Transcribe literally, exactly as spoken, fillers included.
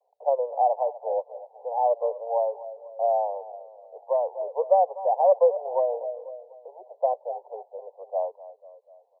coming out of high school than Halliburton was. Um, but regardless of that, Halliburton was, he's a fascinating case in this regard.